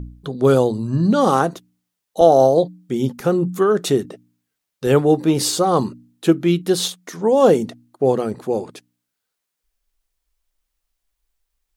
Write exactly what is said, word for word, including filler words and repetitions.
will not all be converted. There will be some to be destroyed, quote unquote.